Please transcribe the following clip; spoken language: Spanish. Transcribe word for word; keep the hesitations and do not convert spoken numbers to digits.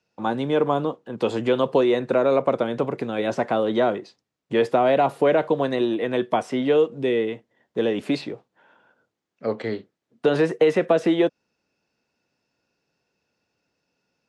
mamá ni mi hermano, entonces yo no podía entrar al apartamento porque no había sacado llaves. Yo estaba era afuera como en el, en el pasillo de, del edificio. Ok. Entonces ese pasillo